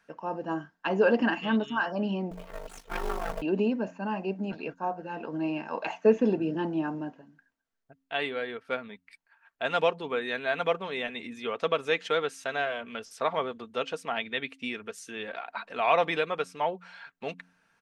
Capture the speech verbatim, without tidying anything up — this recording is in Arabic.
الإيقاع بتاعها. عايزة أقول لك أنا أحيانًا إمم. باسمع أغاني هندي، بيقول إيه بس أنا عاجبني الإيقاع بتاع الأغنية أو إحساس اللي بيغني عامةً. أيوه، أيوه فاهمِك. أنا برضه ب يعني أنا برضه يعني ز يعتبر زيِّك شوية، بس أنا م الصراحة ما ب بافضلش أسمع أجنبي كتير، بس ع العربي لمّا باسمعه ممكن